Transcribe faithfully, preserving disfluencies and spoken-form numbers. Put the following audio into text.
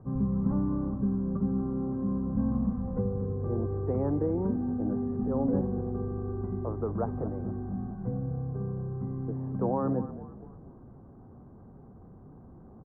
In standing in the stillness of the reckoning, the storm is